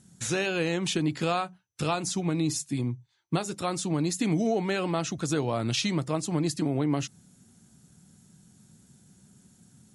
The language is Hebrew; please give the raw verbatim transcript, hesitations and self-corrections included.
זרם שנקרא טרנס-הומניסטים. מה זה טרנס-הומניסטים? הוא אומר משהו כזה, או האנשים הטרנס-הומניסטים אומרים משהו